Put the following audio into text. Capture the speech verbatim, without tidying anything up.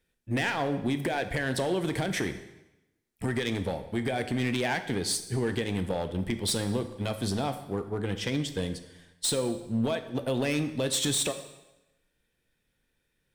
Now we've got parents all over the country who are getting involved. We've got community activists who are getting involved and people saying, look, enough is enough. We're, we're going to change things. So what, Elaine, let's just start